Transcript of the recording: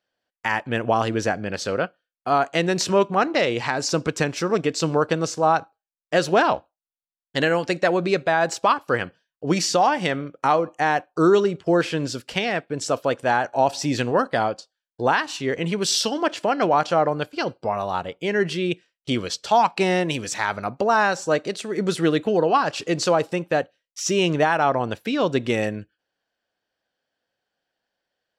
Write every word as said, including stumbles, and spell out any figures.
at while he was at Minnesota. Uh, and then Smoke Monday has some potential to get some work in the slot as well. And I don't think that would be a bad spot for him. We saw him out at early portions of camp and stuff like that, off-season workouts last year, and he was so much fun to watch out on the field. Brought a lot of energy. He was talking. He was having a blast. Like, it's it was really cool to watch. And so I think that seeing that out on the field again